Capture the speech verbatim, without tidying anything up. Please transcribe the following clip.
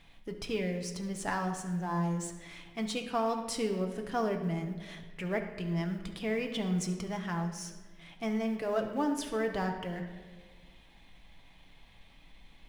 the tears to Miss Allison's eyes, and she called two of the colored men, directing them to carry Jonesy to the house, and then go at once for a doctor.